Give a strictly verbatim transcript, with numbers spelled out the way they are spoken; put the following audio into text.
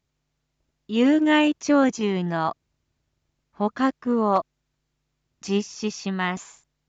有害鳥獣の捕獲を実施します。